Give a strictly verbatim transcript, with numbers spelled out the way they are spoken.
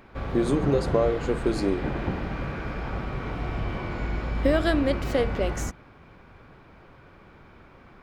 Wir suchen das Magische für Sie. Höre mit Feldplex.